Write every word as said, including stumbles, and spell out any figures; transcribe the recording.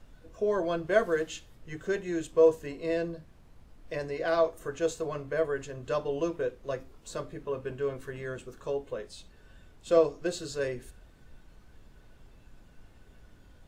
pour one beverage, you could use both the in and the out for just the one beverage and double loop it like some people have been doing for years with cold plates. So this is a